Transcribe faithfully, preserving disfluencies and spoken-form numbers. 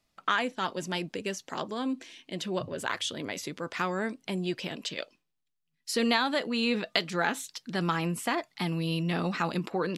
I thought was my biggest problem into what was actually my superpower, and you can too. So now that we've addressed the mindset and we know how important